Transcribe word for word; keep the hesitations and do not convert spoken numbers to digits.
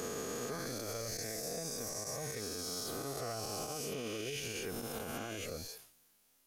Look around relationship management.